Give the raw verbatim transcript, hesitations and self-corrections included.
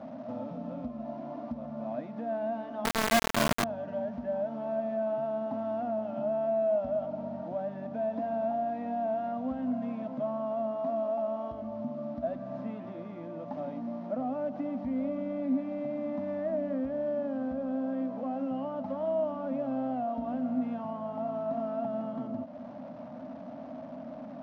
بعيدا عن الردايا والبلايا والنقام أجزلي الخيرات فيه والعطايا والنعم